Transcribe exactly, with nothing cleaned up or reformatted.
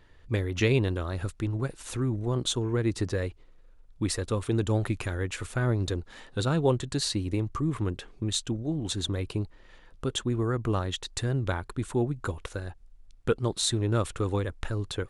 Mary Jane and I have been wet through once already today. We set off in the donkey carriage for Farringdon, as I wanted to see the improvement Mister Wools is making, but we were obliged to turn back before we got there, but not soon enough to avoid a pelter